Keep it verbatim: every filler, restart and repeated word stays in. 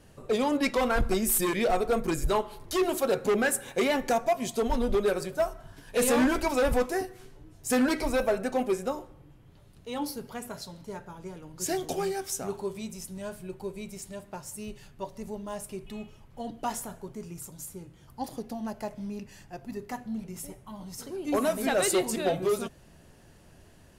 Et on dit qu'on a un pays sérieux avec un président qui nous fait des promesses et est incapable justement de nous donner des résultats. Et, et c'est on... lui que vous avez voté. C'est lui que vous avez validé comme président. Et on se presse à chanter, à parler à longueur. C'est incroyable ça. Le Covid dix-neuf, le Covid dix-neuf passé, portez vos masques et tout. On passe à côté de l'essentiel. Entre-temps, on a quatre mille, plus de quatre mille décès enregistrés. On a vu la sortie pompeuse.